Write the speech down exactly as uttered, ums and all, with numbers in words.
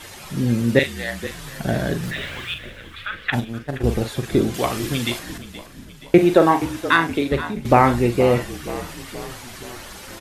mh, delle, eh, delle sempre pressoché uguali, quindi evitano anche i vecchi bug che